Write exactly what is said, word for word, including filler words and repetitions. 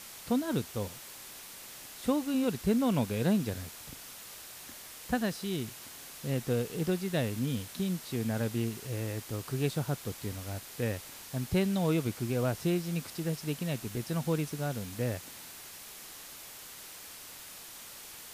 となると将軍より天皇の方が偉いんじゃないかと。ただし、えー、と江戸時代に近中並び、えー、と公家諸法度っていうのがあって、あの天皇及び公家は政治に口出しできないという別の法律があるんで、